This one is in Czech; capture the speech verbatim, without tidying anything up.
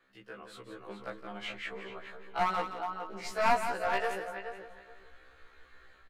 Vidíte na osobní kontakt na našich showroomech. A když se vás zavede